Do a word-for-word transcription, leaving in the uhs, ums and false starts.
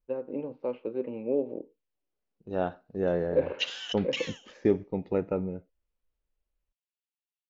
exato, e não sabes fazer um ovo. Já, já, já, já. Com- Percebo completamente.